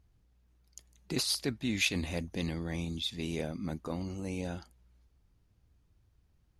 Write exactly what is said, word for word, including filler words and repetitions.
Distribution had been arranged via Magnolia.